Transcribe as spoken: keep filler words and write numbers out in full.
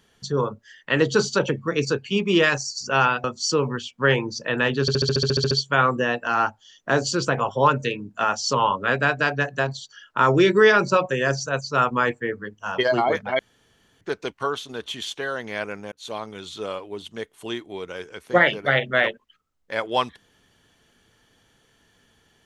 to him, and it's just such a great. It's a P B S uh, of Silver Springs, and I just just, just found that uh, that's just like a haunting uh, song. I, that that that that's uh, we agree on something. That's that's uh, my favorite. Uh, yeah, I, I that the person that she's staring at in that song is uh, was Mick Fleetwood. I, I think right, that right, it, right. At one.